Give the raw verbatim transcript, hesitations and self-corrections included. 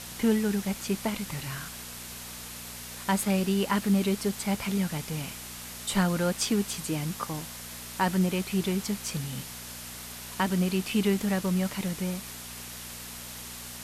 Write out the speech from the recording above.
들노루같이 빠르더라. 아사엘이 아브넬을 쫓아 달려가되 좌우로 치우치지 않고 아브넬의 뒤를 쫓으니 아브넬이 뒤를 돌아보며 가로되